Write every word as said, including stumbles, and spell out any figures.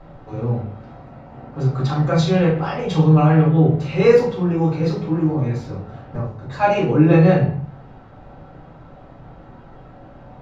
거예요. 그래서 그 잠깐 시간 내에 빨리 적응을 하려고 계속 돌리고 계속 돌리고 막 이랬어요. 그 칼이 원래는